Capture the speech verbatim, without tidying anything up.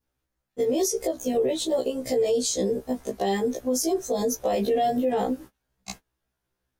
The music of the original incarnation of the band was influenced by Duran Duran.